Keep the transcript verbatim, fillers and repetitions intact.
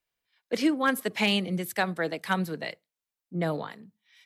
But who wants the pain and discomfort that comes with it? No one.